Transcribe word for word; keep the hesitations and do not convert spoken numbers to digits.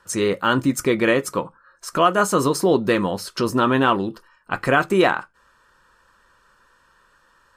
je antické Grécko. Skladá sa zo slov demos, čo znamená ľud, a kratia,